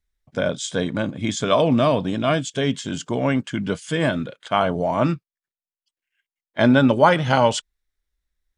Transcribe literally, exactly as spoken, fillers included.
that statement. He said, oh no, the United States is going to defend Taiwan. And then the White House